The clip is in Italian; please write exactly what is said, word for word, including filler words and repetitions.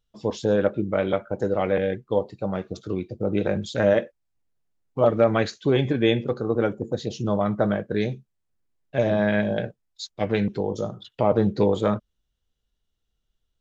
forse la più bella cattedrale gotica mai costruita, quella di Reims. È, guarda, ma se tu entri dentro, credo che l'altezza sia sui novanta metri, è spaventosa, spaventosa.